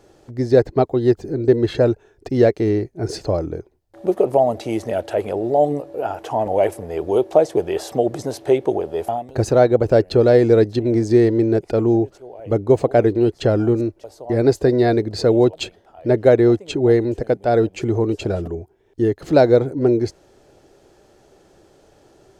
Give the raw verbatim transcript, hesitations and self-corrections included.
ጊዜያት ማቆየት እንደሚሻል ጥያቄ አንስተዋል። We've got volunteers now taking a long uh, time away from their workplace, whether they're small business people, whether they're farmers. ከስራ ገበታቸው ላይ ለረጅም ጊዜ የሚነጠሉ በጎ ፈቃደኞች አሉን። የአነስተኛ ንግድ ሰዎች፣ ነጋዴዎች ወይም ተቀጣሪዎች ሊሆኑ ይችላሉ። የክፍለ ሀገር መንግስት